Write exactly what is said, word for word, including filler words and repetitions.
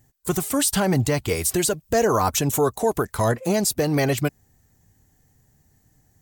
For the first time in decades, there's a better option for a corporate card and spend management.